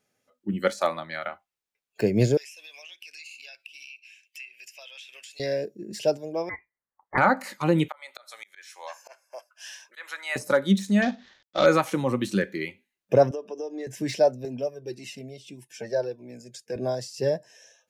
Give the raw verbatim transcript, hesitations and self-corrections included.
uniwersalna miara. Okej, okay, mierzyłeś sobie może kiedyś, jaki ty wytwarzasz rocznie ślad węglowy? Tak, ale nie pamiętam, co mi wyszło. Wiem, że nie jest tragicznie, ale zawsze może być lepiej. Prawdopodobnie twój ślad węglowy będzie się mieścił w przedziale pomiędzy czternaście